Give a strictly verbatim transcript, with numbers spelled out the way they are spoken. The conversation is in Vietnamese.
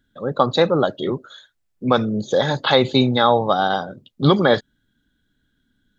Cái concept đó là kiểu mình sẽ thay phiên nhau và lúc này